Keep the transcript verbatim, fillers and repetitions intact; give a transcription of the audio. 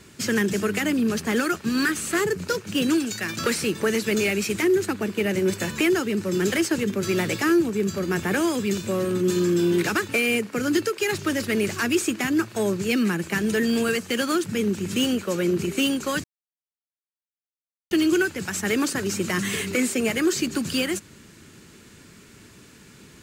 Sonante, porque ahora mismo está el oro más harto que nunca. Pues sí, puedes venir a visitarnos a cualquiera de nuestras tiendas, o bien por Manresa, o bien por Viladecans, o bien por Mataró, o bien por mmm, Gavà. Eh, por donde tú quieras puedes venir a visitarnos, o bien marcando el nueve cero dos veinticinco veinticinco. Ninguno te pasaremos a visitar. Te enseñaremos si tú quieres